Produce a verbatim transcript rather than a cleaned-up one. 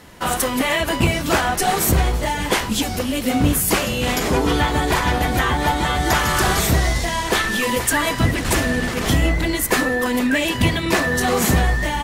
To never give up, don't sweat that. You believe in me, saying ooh la la la la la la la la. Don't sweat that. You're the type of a dude who be keeping his cool when you're making a move. Don't sweat that.